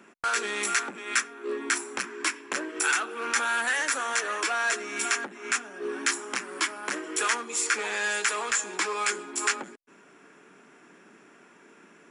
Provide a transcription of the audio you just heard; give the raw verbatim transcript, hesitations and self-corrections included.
I put my hands on your body. Don't be scared, don't you worry.